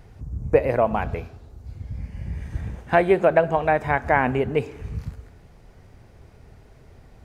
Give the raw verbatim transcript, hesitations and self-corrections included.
เปะรอมาติให้ยืนก่อนดังพองได้ทาการเดียดนี่